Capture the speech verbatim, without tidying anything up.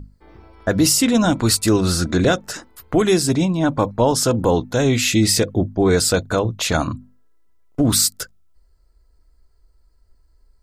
Обессиленно опустил взгляд. В поле зрения попался болтающийся у пояса колчан. Пуст.